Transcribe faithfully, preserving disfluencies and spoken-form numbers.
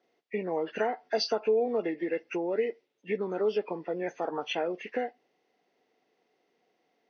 Inoltre è stato uno dei direttori di numerose compagnie farmaceutiche